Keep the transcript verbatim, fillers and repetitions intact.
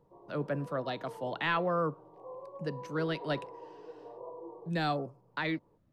open for like a full hour. The drilling, like, no, I